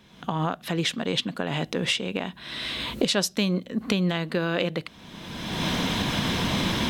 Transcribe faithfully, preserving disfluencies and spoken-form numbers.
a felismerésnek a lehetősége. És az tény, tényleg érdekes.